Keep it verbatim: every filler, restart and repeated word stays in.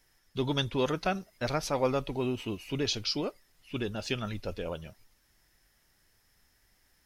Dokumentu horretan errazago aldatuko duzu zure sexua zure nazionalitatea baino.